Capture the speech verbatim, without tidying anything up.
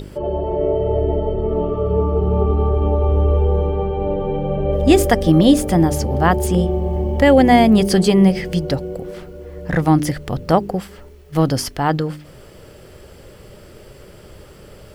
Jest takie miejsce na Słowacji pełne niecodziennych widoków, rwących potoków, wodospadów,